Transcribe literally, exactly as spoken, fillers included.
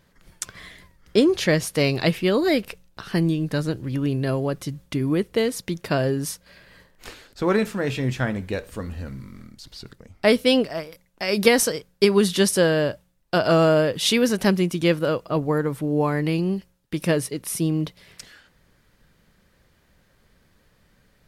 Interesting. I feel like Han Ying doesn't really know what to do with this because... So what information are you trying to get from him specifically? I think, I, I guess it was just a, a, a... She was attempting to give the, a word of warning because it seemed...